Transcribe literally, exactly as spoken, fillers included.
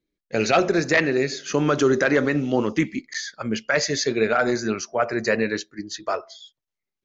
Els altres gèneres són majoritàriament monotípics, amb espècies segregades dels quatre gèneres principals.